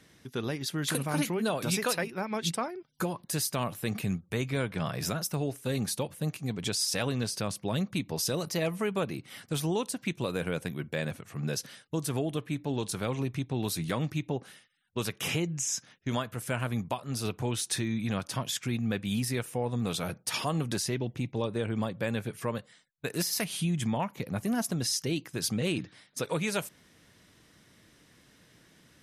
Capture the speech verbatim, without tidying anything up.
the latest version but, of Android? No, Does it got, take that much time? You've got to start thinking bigger, guys. That's the whole thing. Stop thinking about just selling this to us blind people. Sell it to everybody. There's loads of people out there who I think would benefit from this. Loads of older people, loads of elderly people, loads of young people, loads of kids who might prefer having buttons as opposed to, you know, a touch screen, maybe easier for them. There's a ton of disabled people out there who might benefit from it. But this is a huge market, and I think that's the mistake that's made. It's like, oh, here's a